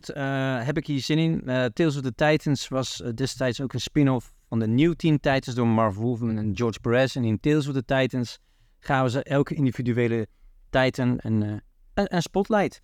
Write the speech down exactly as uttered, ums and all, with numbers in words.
uh, heb ik hier zin in. Uh, Tales of the Titans was uh, destijds ook een spin-off van de New Teen Titans door Marv Wolfman en George Perez. En in Tales of the Titans gaan we ze elke individuele Titan een, uh, een, een spotlight.